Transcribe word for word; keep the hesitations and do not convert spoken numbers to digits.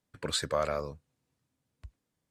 por separado.